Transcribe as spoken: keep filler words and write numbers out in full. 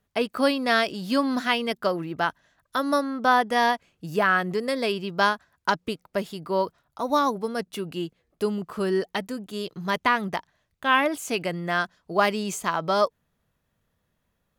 ꯑꯩꯈꯣꯏꯅ ꯌꯨꯝ ꯍꯥꯏꯅ ꯀꯧꯔꯤꯕ ꯑꯃꯝꯕꯗ ꯌꯥꯟꯗꯨꯅ ꯂꯩꯔꯤꯕ ꯑꯄꯤꯛꯄ ꯍꯤꯒꯣꯛ ꯑꯋꯥꯎꯕ ꯃꯆꯨꯒꯤ ꯇꯨꯝꯈꯨꯜ ꯑꯗꯨꯒꯤ ꯃꯇꯥꯡꯗ ꯀꯥꯔꯜ ꯁꯦꯒꯟꯅ ꯋꯥꯔꯤ ꯁꯥꯕ